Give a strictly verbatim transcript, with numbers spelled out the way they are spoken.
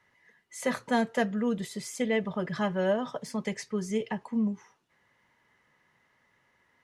Certains tableaux de ce célèbre graveur sont exposés à Koumou.